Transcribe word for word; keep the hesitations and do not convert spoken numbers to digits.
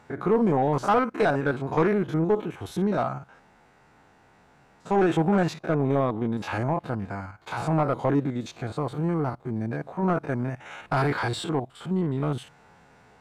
그럼요. 싸울 게 아니라 좀 거리를 두는 것도 좋습니다. 서울에 조그만 식당 운영하고 있는 자영업자입니다. 좌석마다 거리두기 지켜서 손님을 받고 있는데 코로나 때문에 날이 갈수록 손님 인원